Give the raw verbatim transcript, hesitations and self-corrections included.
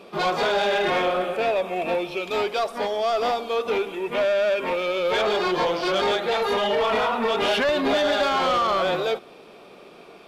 Faire l'amour au jeune garçon à la mode nouvelle. Faire l'amour au jeune garçon à la mode nouvelle.